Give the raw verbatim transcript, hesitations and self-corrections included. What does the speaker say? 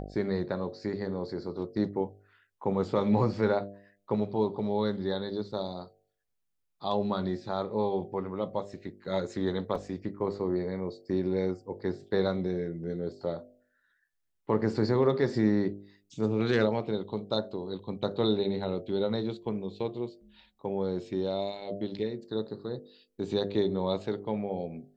si necesitan oxígeno, si es otro tipo, cómo es su atmósfera, cómo, po- cómo vendrían ellos a, a humanizar o, por ejemplo, a pacificar, si vienen pacíficos o vienen hostiles o qué esperan de, de nuestra... Porque estoy seguro que si nosotros llegáramos a tener contacto, el contacto alienígena lo tuvieran ellos con nosotros, como decía Bill Gates, creo que fue, decía que no va a ser como